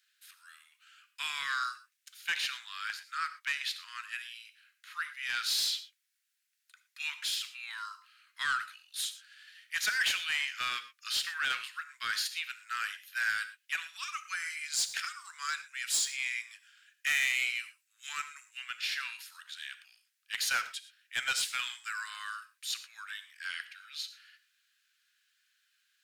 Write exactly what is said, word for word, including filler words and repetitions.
through are fictionalized, not based on any previous books or articles. It's actually a, a story that was written by Stephen Knight that, in a lot of ways, kind of reminded me of seeing a one-woman show, for example. Except, in this film, there are supporting actors.